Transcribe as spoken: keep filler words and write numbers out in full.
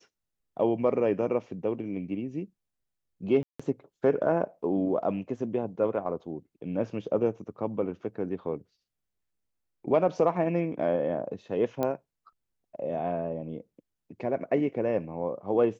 اول مره يدرب في الدوري الانجليزي، جه مسك فرقه وقام كسب بيها الدوري على طول. الناس مش قادره تتقبل الفكره دي خالص. وانا بصراحه يعني آه، شايفها آه، يعني كلام اي كلام. هو هو